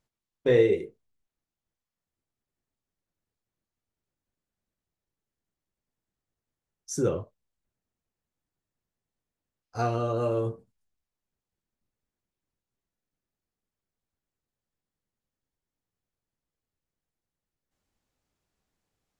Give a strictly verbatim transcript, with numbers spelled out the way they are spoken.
被是哦，呃，